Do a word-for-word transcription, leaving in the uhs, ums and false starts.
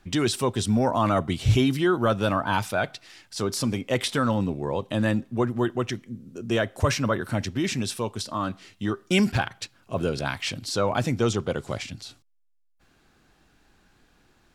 do is focus more on our behavior rather than our affect. So it's something external in the world. And then what, what your, the question about your contribution is focused on your impact of those actions. So I think those are better questions.